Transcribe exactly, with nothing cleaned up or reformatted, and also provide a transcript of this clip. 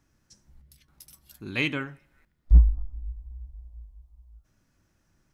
Later.